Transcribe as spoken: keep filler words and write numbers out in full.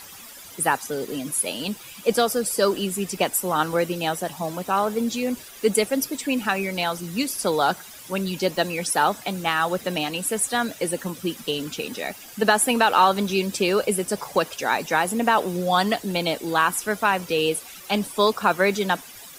is absolutely insane. It's also so easy to get salon-worthy nails at home with Olive and June. The difference between how your nails used to look when you did them yourself and now with the Mani system is a complete game changer. The best thing about Olive and June too is it's a quick dry. Dries in about one minute, lasts for five days, and full coverage in up